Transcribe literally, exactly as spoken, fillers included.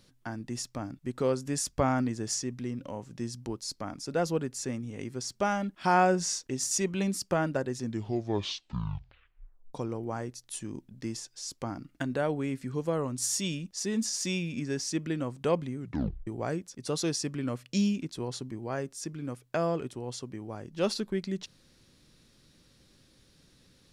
and this span, because this span is a sibling of this both span. So that's what it's saying here. If a span has a sibling span that is in the hover state, color white to this span, and that way if you hover on C, since C is a sibling of W, it will be white. It's also a sibling of E, it will also be white. Sibling of L, it will also be white. Just to quickly check,